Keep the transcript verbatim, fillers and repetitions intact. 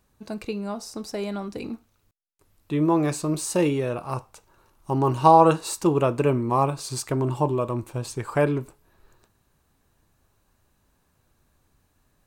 omkring oss som säger någonting. Det är många som säger att om man har stora drömmar så ska man hålla dem för sig själv.